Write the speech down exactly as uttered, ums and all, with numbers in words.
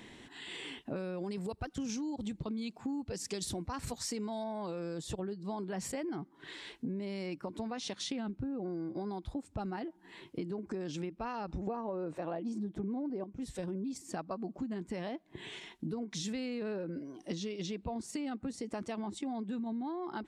Euh, on les voit pas toujours du premier coup parce qu'elles sont pas forcément euh, sur le devant de la scène, mais quand on va chercher un peu, on, on en trouve pas mal. Et donc euh, je vais pas pouvoir euh, faire la liste de tout le monde, et en plus faire une liste, ça a pas beaucoup d'intérêt. Donc je vais, euh, j'ai, j'ai pensé un peu cette intervention en deux moments. Un